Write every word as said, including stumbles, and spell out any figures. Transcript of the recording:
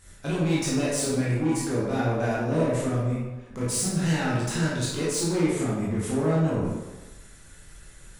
I don't need to let so many weeks go by without a letter from you, but somehow the time just gets away from me before I know it.